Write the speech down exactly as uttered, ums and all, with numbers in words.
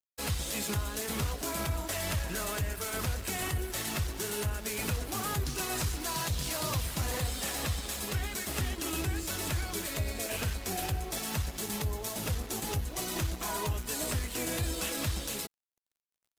She's not in my world, not ever again. Will I be the one that's not your friend? Baby, can you listen to me? I want this to you.